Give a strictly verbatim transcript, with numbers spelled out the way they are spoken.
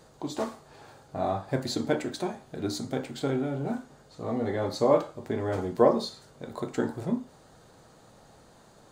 Good stuff. Uh, happy Saint Patrick's Day. It is Saint Patrick's Day today, today. So I'm going to go inside. I've been around to my brother's, have a quick drink with him.